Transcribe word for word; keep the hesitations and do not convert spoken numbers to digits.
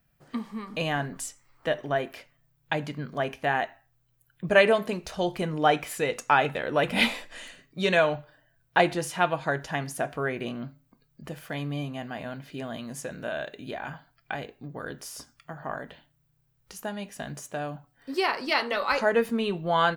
Mm-hmm. And that, like, I didn't like that. But I don't think Tolkien likes it either. Like, you know, I just have a hard time separating the framing and my own feelings and the, yeah, I words are hard. Does that make sense, though? Yeah, yeah, no. I Part of me wants